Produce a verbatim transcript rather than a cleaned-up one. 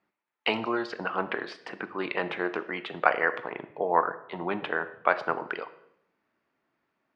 Anglers and hunters typically enter the region by airplane or, in winter, by snowmobile.